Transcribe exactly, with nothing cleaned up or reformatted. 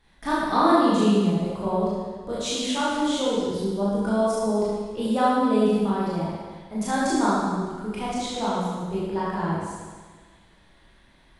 "Come on, Eugenia," they called, but she shrugged her shoulders with what the girls called a young ladyfied air, and turned to Malcolm with the coquettish glance of her big black eyes.